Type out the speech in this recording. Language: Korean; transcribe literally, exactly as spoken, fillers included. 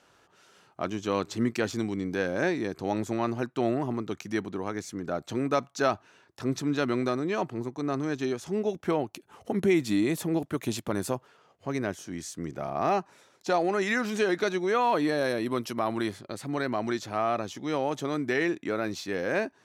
아주 저 재밌게 하시는 분인데 예, 더왕성한 활동 한번 더 기대해 보도록 하겠습니다. 정답자 당첨자 명단은요 방송 끝난 후에 저희 선곡표 홈페이지 선곡표 게시판에서 확인할 수 있습니다. 자, 오늘 일요일 순서 여기까지고요. 예, 이번 주 마무리 삼 월의 마무리 잘 하시고요. 저는 내일 열한 시에